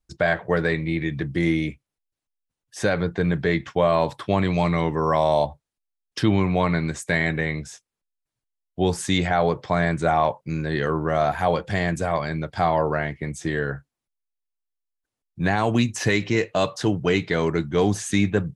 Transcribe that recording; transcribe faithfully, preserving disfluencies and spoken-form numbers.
back where they needed to be. Seventh in the Big twelve, twenty-one overall, two and one in the standings. We'll see how it plans out in the or uh, how it pans out in the power rankings here. Now we take it up to Waco to go see the